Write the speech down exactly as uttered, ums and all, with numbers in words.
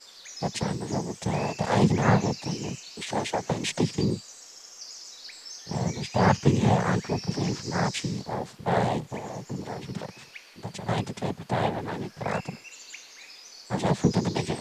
Wat zijn bijvoorbeeld uh, de eigenaren die zoals ook een stichting. Uh, dus daar kun je aankloppen voor informatie of bij uh, doen we ons bedrijf. Dat zijn eigenlijk de twee partijen waar wij mee praten. Maar zelf vond ik een beetje